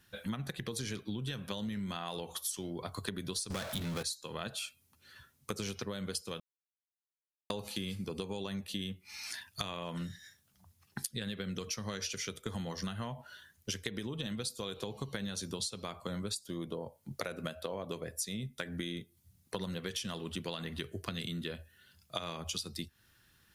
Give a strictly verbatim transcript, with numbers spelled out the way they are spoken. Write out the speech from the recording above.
Mám taký pocit, že ľudia veľmi málo chcú ako keby do seba investovať, pretože treba investovať do dovolenky, um, ja neviem do čoho ešte všetkého možného, že keby ľudia investovali toľko peňazí do seba, ako investujú do predmetov a do vecí, tak by podľa mňa väčšina ľudí bola niekde úplne inde, uh, čo sa týka